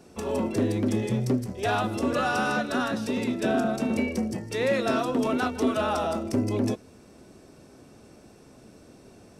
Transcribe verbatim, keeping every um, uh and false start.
mengi ya furaha na shida, ila uona furaha